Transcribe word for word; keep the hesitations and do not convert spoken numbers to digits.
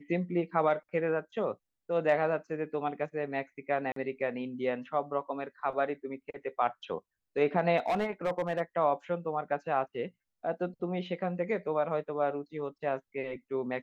Simply খাবার খেতে যাচ্ছ, তো দেখা যাচ্ছে যে তোমার কাছে মেক্সিকান, আমেরিকান, ইন্ডিয়ান সব রকমের খাবারই তুমি খেতে পারছো। তো এখানে অনেক রকমের একটা অপশন তোমার কাছে আছে। আহ, তো তুমি সেখান থেকে তোমার হয়তো বা রুচি হচ্ছে আজকে একটু